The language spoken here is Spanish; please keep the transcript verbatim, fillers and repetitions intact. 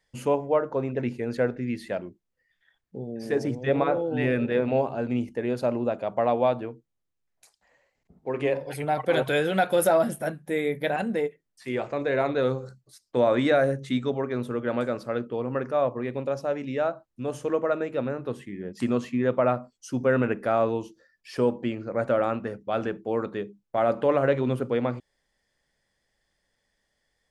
software con inteligencia artificial. Ese sistema le vendemos al Ministerio de Salud acá paraguayo. Porque, es una, pero entonces es una cosa bastante grande. Sí, bastante grande. Todavía es chico porque nosotros queremos alcanzar todos los mercados. Porque con trazabilidad no solo para medicamentos sirve, sino sirve para supermercados, shoppings, restaurantes, para el deporte, para todas las áreas que uno se puede imaginar.